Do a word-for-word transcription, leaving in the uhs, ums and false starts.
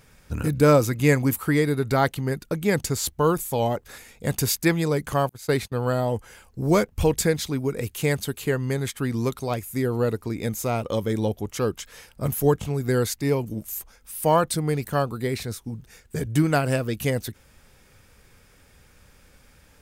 It does. Again, we've created a document, again, to spur thought and to stimulate conversation around what potentially would a cancer care ministry look like theoretically inside of a local church. Unfortunately, there are still f- far too many congregations who that do not have a cancer